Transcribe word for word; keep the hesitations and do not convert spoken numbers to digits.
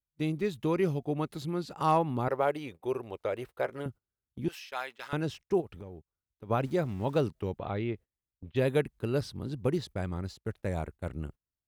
تہنٛدِس دورِ حکوٗمتَس منٛز آو مارواڑی گُر متعارف کرنہٕ، یُس شاہ جہانَس ٹوٹھ گوٚو، تہٕ واریٛاہ مۄغل توپہٕ آیہِ جے گڑھ قلعس منٛز بٔڑِس پیمانَس پٮ۪ٹھ تیار کرنہٕ۔